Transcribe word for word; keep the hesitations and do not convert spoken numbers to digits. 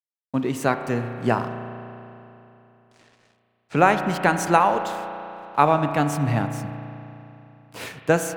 Und ich sagte ja. Vielleicht nicht ganz laut, aber mit ganzem Herzen. Das